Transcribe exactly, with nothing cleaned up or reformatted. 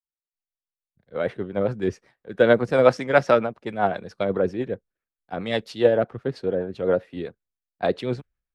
Eu acho que eu vi um negócio desse. Eu também aconteceu um negócio engraçado, né, porque na na escola em Brasília, a minha tia era professora, né, de geografia. Aí tinha uns